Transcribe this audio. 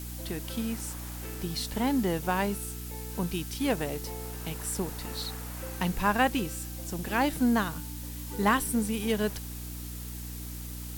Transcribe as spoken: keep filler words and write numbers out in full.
türkis, die Strände weiß und die Tierwelt exotisch. Ein Paradies zum Greifen nah. Lassen Sie Ihre